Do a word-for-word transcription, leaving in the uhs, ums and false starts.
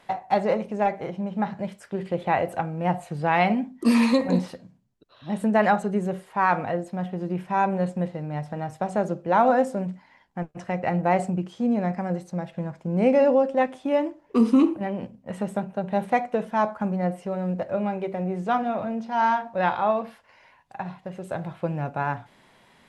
Also ehrlich gesagt, ich, mich macht nichts glücklicher, als am Meer zu sein. Und es sind dann auch so diese Farben, also zum Beispiel so die Farben des Mittelmeers. Wenn das Wasser so blau ist und man trägt einen weißen Bikini und dann kann man sich zum Beispiel noch die Nägel rot lackieren. Mhm. Und dann ist das doch eine perfekte Farbkombination und irgendwann geht dann die Sonne unter oder auf. Ach, das ist einfach wunderbar.